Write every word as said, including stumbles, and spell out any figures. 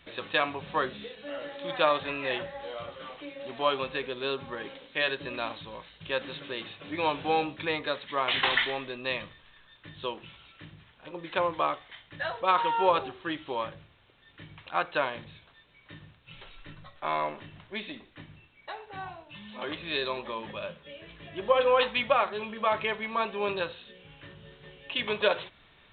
September first, two thousand eight. Your boy gonna take a little break. Headed to Nassau. Get this place. We're gonna boom Clean Cuts Brand. We're gonna boom the name. So I'm gonna be coming back back and forth to Freeport at times. Um Reese. Oh, Reese said don't go, but your boy gonna always be back. I'm gonna be back every month doing this. Keep in touch.